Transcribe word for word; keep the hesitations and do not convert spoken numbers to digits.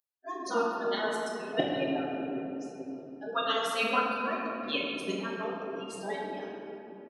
Friends often ask me when they have pianists, and when I say what kind of pianist, they have not the least idea.